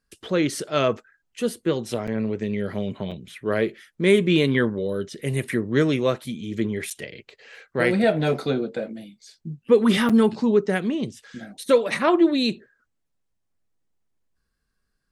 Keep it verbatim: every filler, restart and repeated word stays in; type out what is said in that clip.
place of just build Zion within your own homes, right? Maybe in your wards, and if you're really lucky, even your stake, right? Well, we have no clue what that means. But we have no clue what that means. No. So how do we